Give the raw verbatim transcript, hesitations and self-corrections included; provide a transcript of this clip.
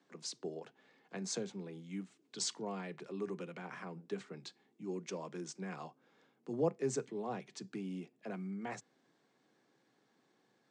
of sport. And certainly you've described a little bit about how different your job is now. But what is it like to be in a massive